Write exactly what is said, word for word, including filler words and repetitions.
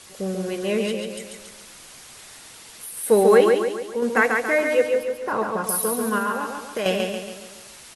com energético. Foi com taquicardia pro hospital, passou mal até